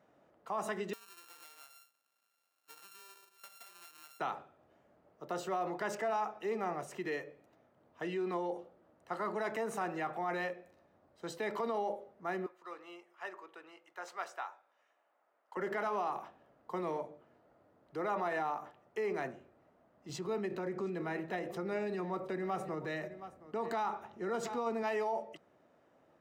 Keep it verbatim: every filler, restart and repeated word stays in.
川崎純だ。私は昔から映画が好きで、俳優の高倉健さんに憧れ、そしてこのマイムプロに入ることにいたしました。これからはこのドラマや映画に一生懸命取り組んでまいりたい、そのように思っておりますので、どうかよろしくお願いを。